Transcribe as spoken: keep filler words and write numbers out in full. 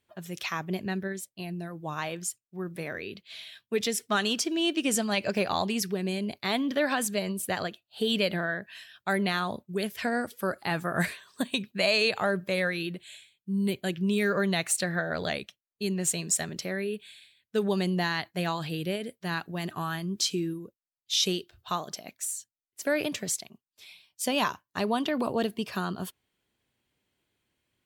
of the cabinet members and their wives were varied, which is funny to me because I'm like, okay, all these women and their husbands that like hated her are now with her forever. Like they are buried n- like near or next to her, like in the same cemetery. The woman that they all hated that went on to shape politics. It's very interesting. So yeah, I wonder what would have become of